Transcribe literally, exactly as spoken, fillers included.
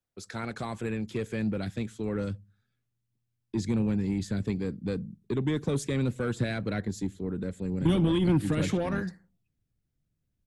was kind of confident in Kiffin, but I think Florida is going to win the East. And I think that, that it'll be a close game in the first half, but I can see Florida definitely winning. You don't believe in Freshwater?